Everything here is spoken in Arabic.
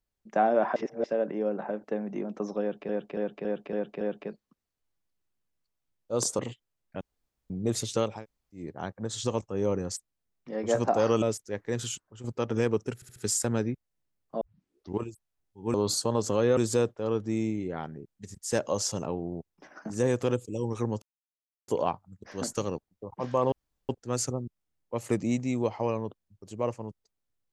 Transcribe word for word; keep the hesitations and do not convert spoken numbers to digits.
انت حابب تشتغل ايه، ولا حابب تعمل ايه وانت صغير كده كده كده كده كده كده؟ يا اسطى كان نفسي اشتغل حاجه كتير، يعني كان نفسي اشتغل طيار يا اسطى. يا بشوف الطياره جدع. اللي يعني كان نفسي بشوف الطياره اللي هي بتطير في السما دي. اه. بقول بقول بص وانا صغير ازاي الطياره دي يعني بتتساق اصلا، او ازاي هي طارت في الاول من غير ما تقع. انا كنت بستغرب، كنت بحاول بقى انط مثلا وافرد ايدي واحاول انط، ما كنتش بعرف انط.